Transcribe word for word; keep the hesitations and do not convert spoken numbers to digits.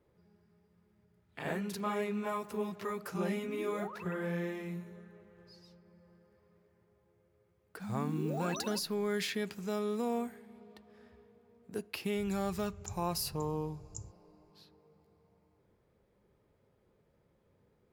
and my mouth will proclaim your praise. Come, let us worship the Lord, the King of apostles.